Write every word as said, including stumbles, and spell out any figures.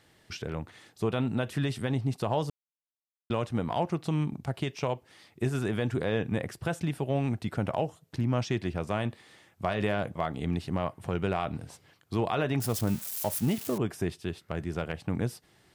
Stellung. So, dann natürlich, wenn ich nicht zu Hause bin, Leute mit dem Auto zum Paketshop, ist es eventuell eine Expresslieferung, die könnte auch klimaschädlicher sein, weil der Wagen eben nicht immer voll beladen ist. So, allerdings, was man oft nicht berücksichtigt bei dieser Rechnung ist,